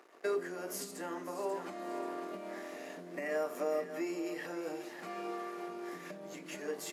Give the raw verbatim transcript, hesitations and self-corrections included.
You could stumble, never be hurt. You could